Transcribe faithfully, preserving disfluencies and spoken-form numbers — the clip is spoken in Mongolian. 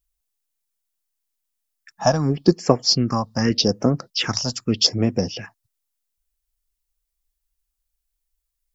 Харин увдэд зовсондоо байж ядан шарлаж буй чимээ байлаа.